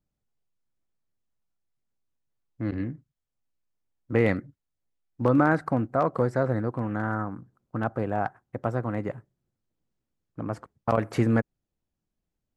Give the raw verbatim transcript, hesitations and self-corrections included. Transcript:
Ujú. Ve, vos me has contado que hoy estabas saliendo con una, una pelada. ¿Qué pasa con ella? No me has contado el chisme.